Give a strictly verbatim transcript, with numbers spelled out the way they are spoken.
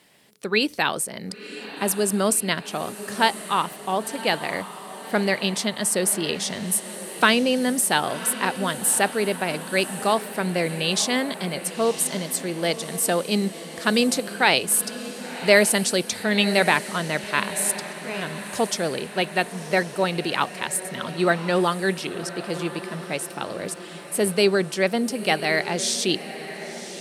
three thousand, as was most natural, cut off altogether from their ancient associations, finding themselves at once separated by a great gulf from their nation and its hopes and its religion. So in coming to Christ, they're essentially turning their back on their past. Um, culturally, like that they're going to be outcasts now. You are no longer Jews because you've become Christ followers. It says they were driven together as sheep